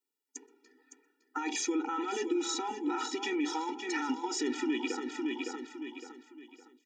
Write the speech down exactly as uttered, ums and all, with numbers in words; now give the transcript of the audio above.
عکس العمل دوستان وقتی که میخوام تنها سلفی بگیرم.